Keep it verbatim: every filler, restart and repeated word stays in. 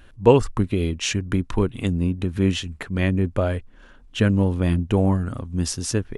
Both brigades should be put in the division commanded by General Van Dorn of Mississippi.